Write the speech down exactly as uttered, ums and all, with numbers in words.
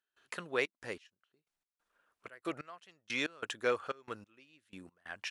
I can wait patiently, but I could not endure to go home and leave you, Madge.